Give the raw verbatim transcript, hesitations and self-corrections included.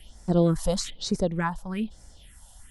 "Kettle of fish," she said wrathfully.